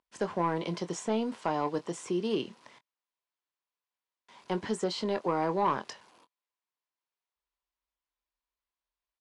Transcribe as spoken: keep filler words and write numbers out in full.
the horn into the same file with the C D and position it where I want.